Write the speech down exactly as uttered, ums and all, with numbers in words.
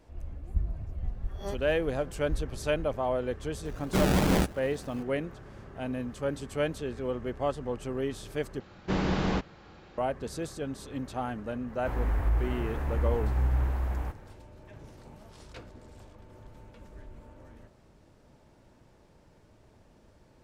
Today we have twenty percent of our electricity consumption is based on wind, and in twenty twenty it will be possible to reach fifty. Right decisions in time, then that would be the goal.